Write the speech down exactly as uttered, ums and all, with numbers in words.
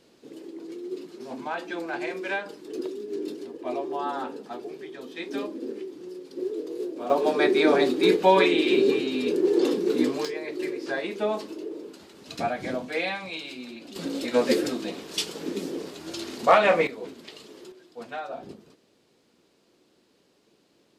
Unos machos, unas hembras, los palomos a algún pichoncito, palomos metidos en tipo y, y, y muy bien estilizaditos para que los vean y, y los disfruten. Vale, amigos, pues nada.